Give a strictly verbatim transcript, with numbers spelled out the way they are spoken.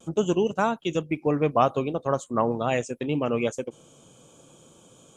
तो जरूर था कि जब भी कॉल पे बात होगी ना थोड़ा सुनाऊंगा, ऐसे तो नहीं मानोगे, ऐसे तो